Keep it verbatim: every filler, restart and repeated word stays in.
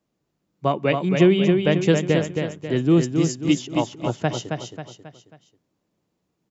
But when injury ventures them, they lose this pitch of profession.